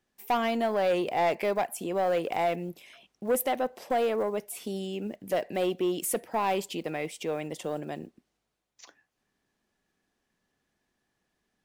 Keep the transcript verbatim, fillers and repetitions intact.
finally, uh, go back to you, Ollie. Um, was there a player or a team that maybe surprised you the most during the tournament?